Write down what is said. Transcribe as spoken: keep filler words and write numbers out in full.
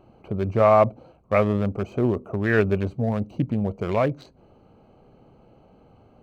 to the job rather than pursue a career that is more in keeping with their likes,